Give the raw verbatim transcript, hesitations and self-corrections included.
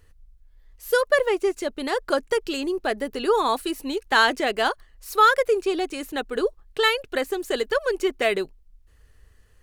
Supervisor చెప్పిన కొత్త cleaning పద్ధతులు ఆఫీసుని తాజాగా, స్వాగతించేలా చేసినప్పుడు క్లయింట్ ప్రశంసలతో ముంచెత్తాడు.